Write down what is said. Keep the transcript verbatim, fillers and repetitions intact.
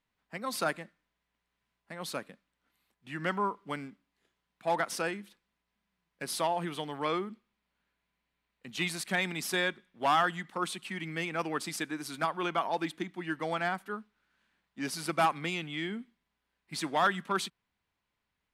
Hang on a second. Hang on a second. Do you remember when Paul got saved? As Saul, he was on the road. And Jesus came and he said, why are you persecuting me? In other words, he said, this is not really about all these people you're going after. This is about me and you. He said, why are you persecuting me?